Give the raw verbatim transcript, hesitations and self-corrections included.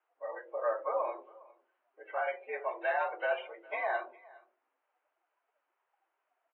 where we put our booms. We try to keep them down the best we can.